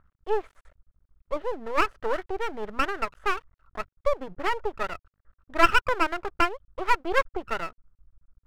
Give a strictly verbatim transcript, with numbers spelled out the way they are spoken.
ଇସ୍, ଏହି ନୂଆ ଷ୍ଟୋରଟିର ନିର୍ମାଣ ନକ୍ସା ଅତି ବିଭ୍ରାନ୍ତିକର। ଗ୍ରାହକମାନଙ୍କ ପାଇଁ ଏହା ବିରକ୍ତିକର।